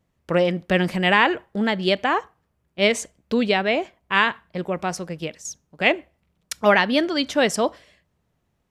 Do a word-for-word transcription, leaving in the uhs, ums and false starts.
Pero en, pero en general, una dieta es tu llave a el cuerpazo que quieres, ¿ok? Ahora, habiendo dicho eso,